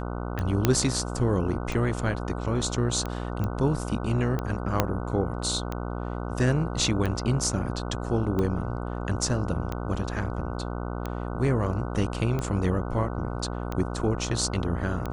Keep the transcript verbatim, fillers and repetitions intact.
and Ulysses thoroughly purified the cloisters and both the inner and outer courts. Then she went inside to call the women and tell them what had happened, whereon they came from their apartment with torches in their hands.